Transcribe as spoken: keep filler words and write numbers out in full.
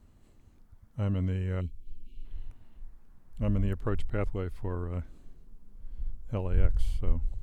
I'm in the uh, I'm in the approach pathway for uh, L A X, so